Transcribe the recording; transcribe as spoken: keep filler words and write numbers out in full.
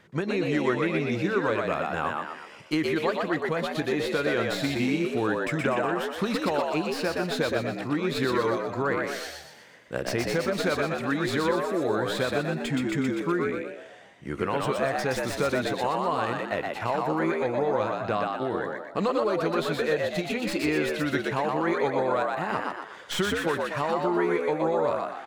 Many of you are needing to hear right about now. If you'd like to request today's study on C D for two dollars, please call eight seven seven, three zero, GRACE. That's eight seven seven, three zero four, seven two two three. You can also access the studies online at calvary aurora dot org. Another way to listen to Ed's teachings is through the Calvary Aurora app. Search for Calvary Aurora.